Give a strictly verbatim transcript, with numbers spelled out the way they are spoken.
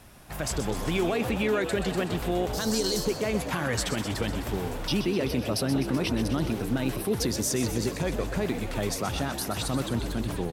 Festival, the UEFA Euro twenty twenty-four and the Olympic Games Paris twenty twenty-four. G B eighteen plus only. Promotion ends nineteenth of May. For full T's and C's, visit coke dot co dot uk slash app slash summer twenty twenty-four.